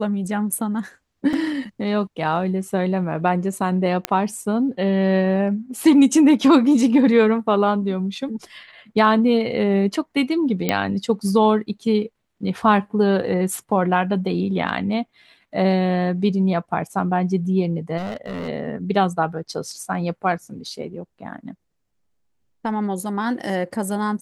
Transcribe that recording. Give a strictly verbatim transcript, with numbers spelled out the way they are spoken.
açıklamayacağım sana. Yok ya öyle söyleme. Bence sen de yaparsın. Ee, senin içindeki o gücü görüyorum falan diyormuşum. Yani e, çok dediğim gibi yani çok zor iki farklı e, sporlarda değil yani. Ee, birini yaparsan bence diğerini de e, biraz daha böyle çalışırsan yaparsın bir şey yok yani. Tamam o zaman e, kazanan